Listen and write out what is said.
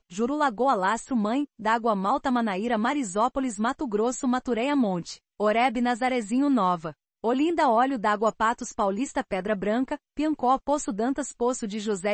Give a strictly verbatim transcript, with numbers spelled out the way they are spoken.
Juru Lagoa Lastro Mãe, d'Água Malta Manaíra Marisópolis Mato Grosso Matureia Monte, Oreb Nazarezinho Nova, Olinda Óleo d'Água Patos Paulista Pedra Branca, Piancó Poço Dantas Poço de José